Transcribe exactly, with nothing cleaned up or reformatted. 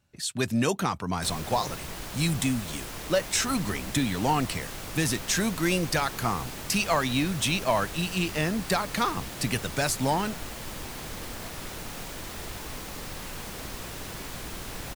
With no compromise on quality. You do you. Let TruGreen do your lawn care. Visit True Green dot com, T R U G R E E N dot com to get the best lawn